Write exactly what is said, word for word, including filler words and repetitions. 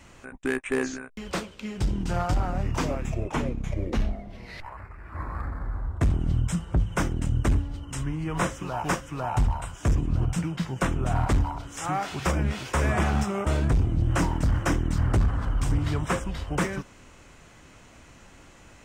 bitches. Me, I'm fly, fly, super duper fly, super duper fly. Me, I'm super fly.